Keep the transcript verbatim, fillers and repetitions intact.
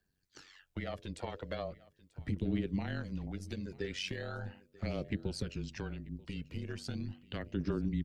We often talk about people we admire and the wisdom that they share, uh, people such as Jordan B. Peterson, Doctor Jordan B.